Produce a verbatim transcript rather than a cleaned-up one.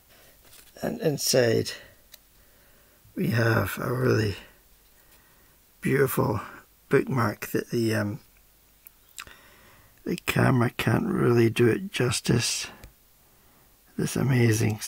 And inside we have a really beautiful bookmark that the um, the camera can't really do it justice. This amazing